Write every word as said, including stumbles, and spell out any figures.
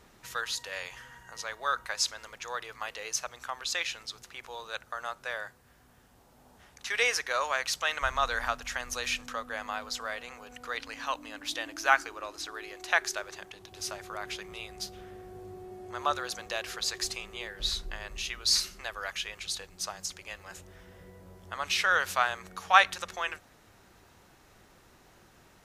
First day. As I work, I spend the majority of my days having conversations with people that are not there. Two days ago, I explained to my mother how the translation program I was writing would greatly help me understand exactly what all this Iridian text I've attempted to decipher actually means. My mother has been dead for sixteen years, and she was never actually interested in science to begin with. I'm unsure if I am quite to the point of